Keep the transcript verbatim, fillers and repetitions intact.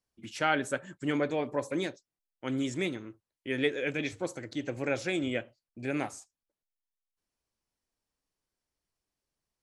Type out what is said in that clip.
печалится, в нем этого просто нет. Он неизменен. И это лишь просто какие-то выражения для нас.